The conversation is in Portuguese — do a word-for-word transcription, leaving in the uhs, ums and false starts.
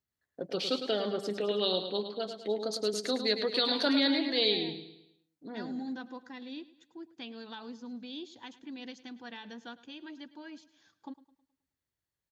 Eu tô chutando, assim, pelo poucas poucas coisas que eu vi, é porque eu nunca me animei. É um Hum. mundo apocalíptico, tem lá os zumbis, as primeiras temporadas ok, mas depois, como